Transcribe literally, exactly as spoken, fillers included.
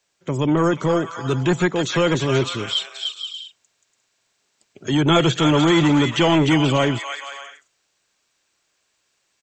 of the miracle, the difficult circumstances. You noticed in the reading that John gives a